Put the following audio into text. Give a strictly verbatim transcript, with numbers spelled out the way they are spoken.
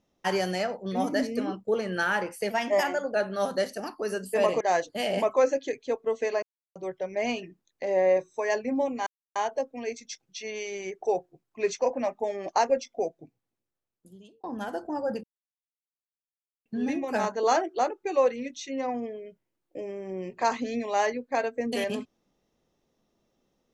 né? O Nordeste tem Uhum. uma culinária, que você vai em cada É, lugar do Nordeste, tem uma coisa tem uma diferente. coragem. Uma É, coisa que, que eu provei lá em Salvador também é, foi a limonada com leite de, de coco. Com leite de coco não, com água de coco. limonada com água de... Nunca. Limonada. Lá, lá no Pelourinho tinha um, um carrinho lá e o cara vendendo